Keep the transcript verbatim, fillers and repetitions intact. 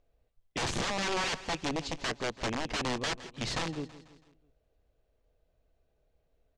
Estramaiatik iritsitako teknikari bat izan dut.